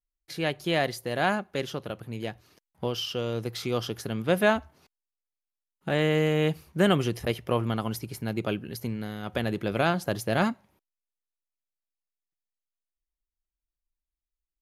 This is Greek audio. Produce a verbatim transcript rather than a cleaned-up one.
δεξιά και αριστερά, περισσότερα παιχνίδια ως δεξιός εξτρέμ βέβαια. Ε, δεν νομίζω ότι θα έχει πρόβλημα να αγωνιστεί και στην, αντίπαλη, στην απέναντι πλευρά, στα αριστερά.